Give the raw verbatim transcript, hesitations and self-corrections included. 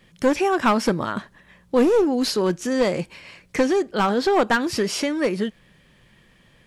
隔天要考什么啊？我一无所知诶、欸、可是老实说我当时心里是